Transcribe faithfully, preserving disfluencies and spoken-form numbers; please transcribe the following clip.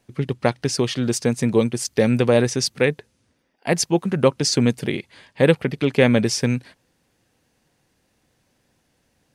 people to practice social distancing going to stem the virus's spread? I'd spoken to Doctor Sumitri, head of critical care medicine